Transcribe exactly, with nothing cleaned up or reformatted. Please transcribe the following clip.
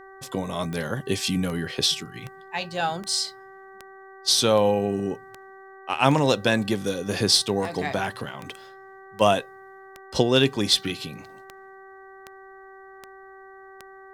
going on there if you know your history. I don't. So I'm going to let Ben give the, the historical okay. background. But politically speaking,